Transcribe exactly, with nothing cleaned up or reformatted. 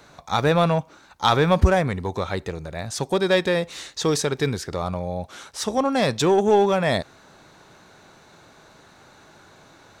アベマのアベマプライムに僕は入ってるんでね、そこで大体消費されてるんですけど、あのー、そこのね情報がね